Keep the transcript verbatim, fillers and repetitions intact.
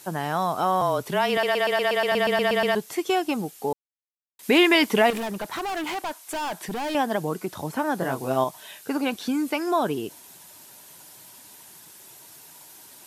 잖아요. 어, 드라이라도 특이하게 묶고 매일매일 드라이를 하니까 파마를 해봤자 드라이 하느라 머릿결이 더 상하더라고요. 그래서 그냥 긴 생머리